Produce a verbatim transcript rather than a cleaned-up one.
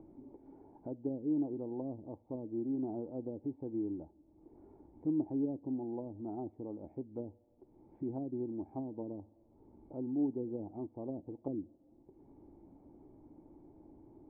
الداعين إلى الله الصابرين على الأذى في سبيل الله. ثم حياكم الله معاشر الأحبة في هذه المحاضرة الموجزة عن صلاح القلب.